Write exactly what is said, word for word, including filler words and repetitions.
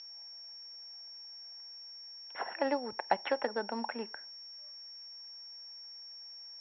салют а че тогда дом клик